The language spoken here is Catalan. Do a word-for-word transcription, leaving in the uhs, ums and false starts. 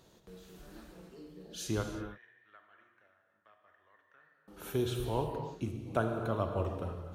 Si la marica va per l'horta, fes foc i tanca la porta.